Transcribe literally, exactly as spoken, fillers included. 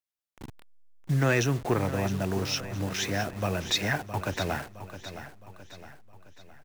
No és un corredor andalús, murcià, valencià o català.